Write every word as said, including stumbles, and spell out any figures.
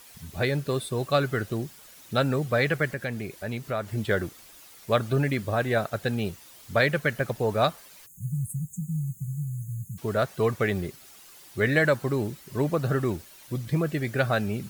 భయంతో శోకాలు పెడుతూ నన్ను బయట పెట్టకండి అని ప్రార్థించాడు. వర్ధునుడి భార్య అతన్ని బయట పెట్టకపోగా కూడా తోడ్పడింది. వెళ్ళేటప్పుడు రూపధరుడు బుద్ధిమతి విగ్రహాన్ని